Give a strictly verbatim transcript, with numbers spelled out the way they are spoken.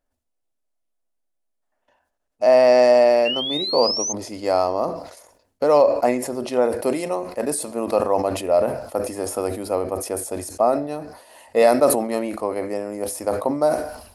Eh, non mi ricordo come si chiama, però ha iniziato a girare a Torino e adesso è venuto a Roma a girare. Infatti, se è stata chiusa per pazienza di Spagna. È andato un mio amico che viene all'università con me